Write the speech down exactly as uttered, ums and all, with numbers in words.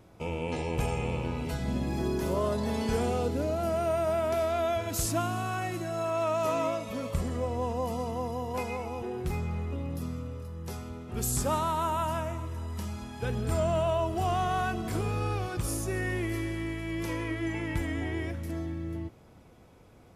On the other side of the cross, the side that no one could see,